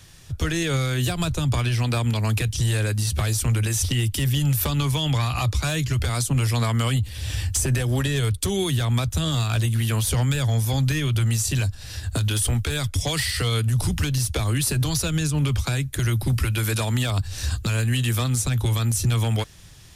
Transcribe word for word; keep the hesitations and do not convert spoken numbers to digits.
Appelé euh, hier matin par les gendarmes dans l'enquête liée à la disparition de Leslie et Kevin fin novembre à Prague. L'opération de gendarmerie s'est déroulée euh, tôt hier matin à l'Aiguillon-sur-Mer en Vendée au domicile de son père, proche euh, du couple disparu. C'est dans sa maison de Prague que le couple devait dormir dans la nuit du vingt-cinq au vingt-six novembre.